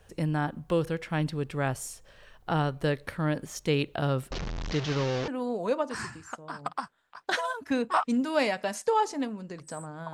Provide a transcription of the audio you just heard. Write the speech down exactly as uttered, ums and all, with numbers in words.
in that both are trying to address uh, the current state of digital. 오해받을 수도 있어. 그 인도에 약간 시도하시는 분들 있잖아.